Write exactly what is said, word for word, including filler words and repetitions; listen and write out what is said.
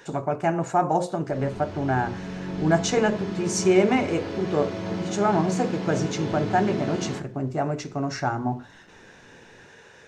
insomma qualche anno fa a Boston che abbia fatto una, una cena tutti insieme e appunto dicevamo, ma sai che quasi cinquanta anni che noi ci frequentiamo e ci conosciamo.